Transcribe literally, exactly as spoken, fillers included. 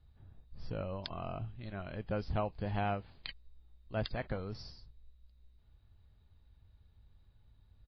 So, uh, you know, it does help to have less echoes.